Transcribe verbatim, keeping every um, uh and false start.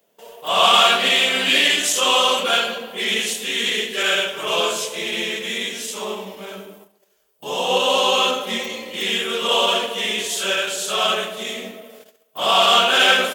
Ανηλύσομεν πιστή και προσκυνήσομεν, ότι η βλόκησες αρκεί.